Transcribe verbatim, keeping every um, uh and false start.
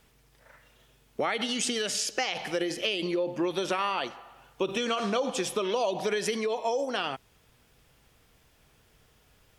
Why do you see the speck that is in your brother's eye, but do not notice the log that is in your own eye?